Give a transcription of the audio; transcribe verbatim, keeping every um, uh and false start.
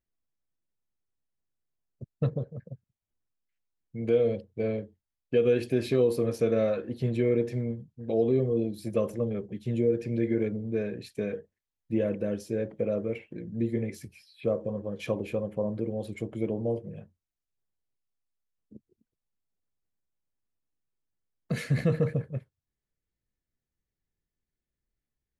Değil mi? Değil mi? Ya da işte şey olsa mesela ikinci öğretim oluyor mu siz de hatırlamıyorum. İkinci öğretimde görelim de işte diğer dersi hep beraber bir gün eksik şey yapanı falan çalışanı falan durum olsa çok güzel olmaz mı ya?